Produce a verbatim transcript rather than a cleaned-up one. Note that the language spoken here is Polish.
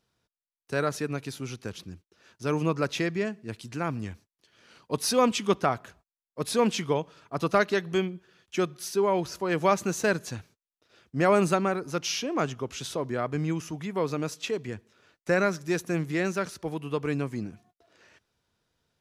Teraz jednak jest użyteczny, zarówno dla ciebie, jak i dla mnie. Odsyłam ci go tak, odsyłam ci go, a to tak, jakbym ci odsyłał swoje własne serce. Miałem zamiar zatrzymać go przy sobie, aby mi usługiwał zamiast ciebie, teraz, gdy jestem w więzach z powodu dobrej nowiny.